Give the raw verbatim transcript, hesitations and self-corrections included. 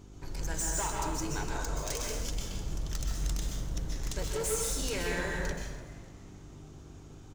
because I stopped using my Polaroid. But this here